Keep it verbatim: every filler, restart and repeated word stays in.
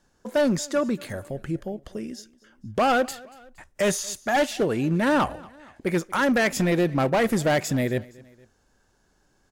things. Still be careful, people, please. But especially now, because I'm vaccinated, my wife is vaccinated.